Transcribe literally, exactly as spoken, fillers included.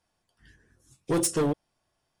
What's the